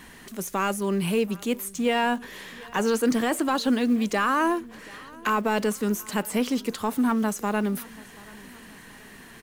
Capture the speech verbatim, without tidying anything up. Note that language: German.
Es war so ein, hey, wie geht's dir? Also das Interesse war schon irgendwie da, aber dass wir uns tatsächlich getroffen haben, das war dann im